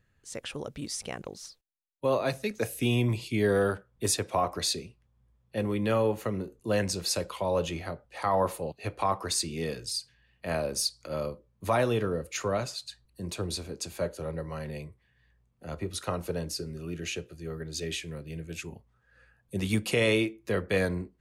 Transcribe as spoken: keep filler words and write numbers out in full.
sexual abuse scandals? Well, I think the theme here is hypocrisy. And we know from the lens of psychology how powerful hypocrisy is as a violator of trust in terms of its effect on undermining uh, people's confidence in the leadership of the organization or the individual. In the U K, there have been